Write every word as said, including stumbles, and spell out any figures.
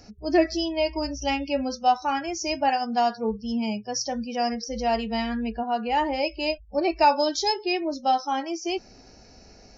उधर चीन ने क्वींसलैंड के मुस्बा खाने से बरामदात रोक दी हैं। कस्टम की जानिब से जारी बयान में कहा गया है कि उन्हें काबुलशर के मुस्बा खाने से